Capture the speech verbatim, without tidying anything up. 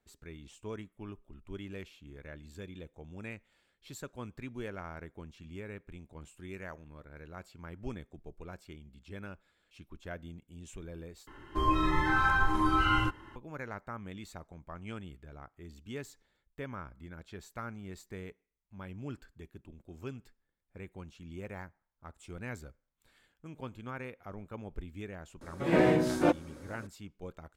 spre istoricul, culturile și realizările comune și să contribuie la reconciliere prin construirea unor relații mai bune cu populația indigenă și cu cea din insulele. După cum relata Melissa Compagnoni de la S B S, tema din acest an este mai mult decât un cuvânt, reconcilierea acționează. În continuare, aruncăm o privire asupra modului în care imigranții pot acționa.